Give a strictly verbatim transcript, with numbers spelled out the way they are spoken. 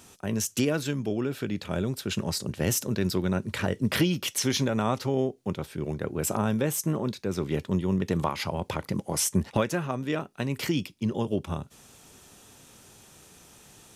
eines der Symbole für die Teilung zwischen Ost und West und den sogenannten Kalten Krieg zwischen der NATO unter Führung der U S A im Westen und der Sowjetunion mit dem Warschauer Pakt im Osten. Heute haben wir einen Krieg in Europa.